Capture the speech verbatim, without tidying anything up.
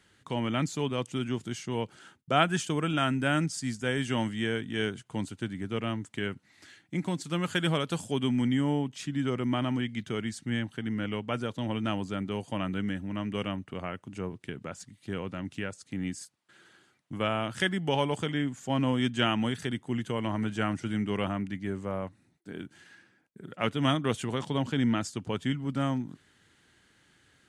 کاملا سولد اوت شده جفتش شو. بعدش دوباره لندن سیزده ژانویه یه کنسرت دیگه دارم که این کنسرت هم خیلی حالت خودمونی و چیلی داره. منم و یه گیتاریست میام خیلی ملو، بعضی وقتا حالا نوازنده و خواننده مهمونم دارم تو هر کجا که بس که آدم کی است کی نیست و خیلی باحال و خیلی فان و یه جمعای خیلی کولی تا حالا همه جمع شدیم دور هم دیگه. و البته من راستش بخوای خودم خیلی مست و پاتیل بودم